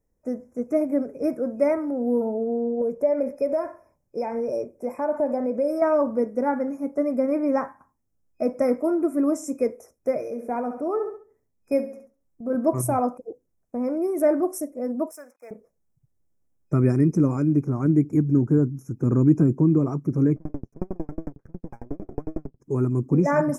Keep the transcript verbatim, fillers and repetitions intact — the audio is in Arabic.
تهجم ايد قدام و- وتعمل كده، يعني حركة جانبية وبالدراع بالناحية التانية جانبي، لا. التايكوندو في الوش كده، ت- في على طول كده، بالبوكس اه. على طول. فاهمني؟ زي البوكس البوكس كده. طب يعني انت لو عندك لو عندك ابن وكده تدربيه تايكوندو والعاب قتاليه، ولا ما تكونيش لا، عندك؟ مش